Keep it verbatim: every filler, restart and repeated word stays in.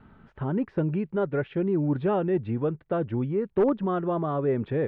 સ્થાનિક સંગીતના દ્રશ્યની ઊર્જા અને જીવંતતા જોઈએ તો જ માનવામાં આવે એમ છે.